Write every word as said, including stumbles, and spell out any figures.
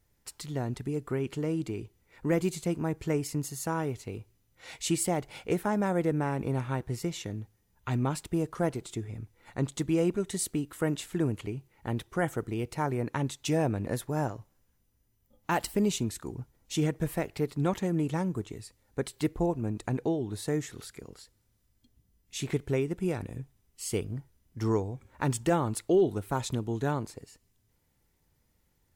To learn to be a great lady, ready to take my place in society. She said if I married a man in a high position, I must be a credit to him, and to be able to speak French fluently, and preferably Italian and German as well. At finishing school, she had perfected not only languages, but deportment and all the social skills. She could play the piano, sing, draw, and dance all the fashionable dances.